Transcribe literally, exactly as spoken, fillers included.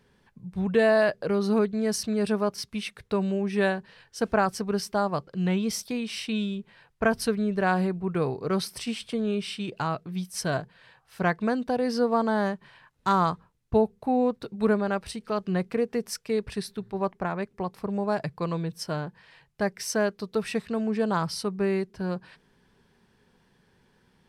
bude rozhodně směřovat spíš k tomu, že se práce bude stávat nejistější, pracovní dráhy budou roztříštěnější a více fragmentarizované a pokud budeme například nekriticky přistupovat právě k platformové ekonomice, tak se toto všechno může násobit.